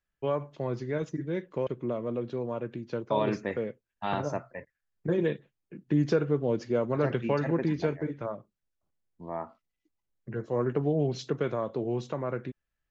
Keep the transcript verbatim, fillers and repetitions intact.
वो अब पहुंच गया सीधे कौर शुक्ला, मतलब जो हमारा टीचर था कॉल उस पे। पे, हाँ, है ना। सब पे। नहीं नहीं, टीचर पे पहुंच गया, अच्छा, मतलब डिफॉल्ट टीचर वो पे चला टीचर गया। पे ही था। वाह। डिफॉल्ट वो होस्ट पे था, तो होस्ट हमारा